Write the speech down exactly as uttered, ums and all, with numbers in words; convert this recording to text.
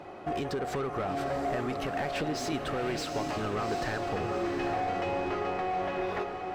into the photograph, and we can actually see tourists walking around the temple.